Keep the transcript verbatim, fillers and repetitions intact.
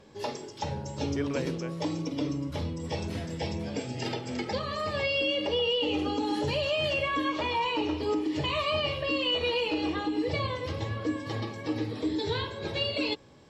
हिल रहा हिल रहा